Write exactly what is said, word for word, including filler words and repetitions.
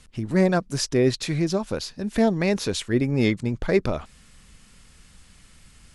He ran up the stairs to his office and found Mansus reading the evening paper.